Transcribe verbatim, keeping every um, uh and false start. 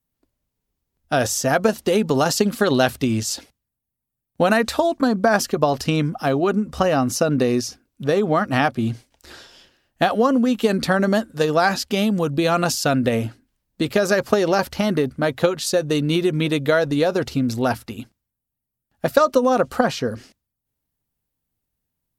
A Sabbath day blessing for lefties. When I told my basketball team I wouldn't play on Sundays, they weren't happy. At one weekend tournament, the last game would be on a Sunday. Because I play left-handed, my coach said they needed me to guard the other team's lefty. I felt a lot of pressure.